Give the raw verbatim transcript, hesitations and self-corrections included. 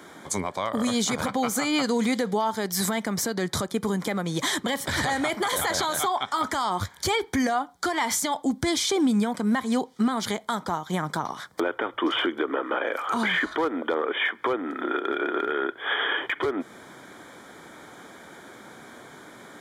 Ordinateur. Oui, je lui ai proposé, au lieu de boire euh, du vin comme ça, de le troquer pour une camomille. Bref, euh, maintenant, sa chanson Encore. Quel plat, collation ou péché mignon que Mario mangerait encore et encore? La tarte au sucre de ma mère. Oh. Je suis pas une... Je suis pas une... Euh, je suis pas une...